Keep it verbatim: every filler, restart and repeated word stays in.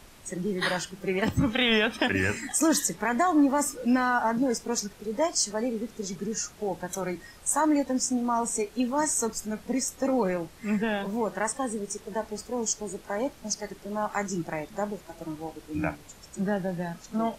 Сергей Ведрашко, привет. Привет. Привет. Слушайте, продал мне вас на одной из прошлых передач Валерий Викторович Гришко, который сам летом снимался и вас, собственно, пристроил. Да. Вот, рассказывайте, куда пристроил, что за проект, потому что, я так понимаю, один проект, да, был, в котором вы оба принимали участие? Да, да, да. Ну,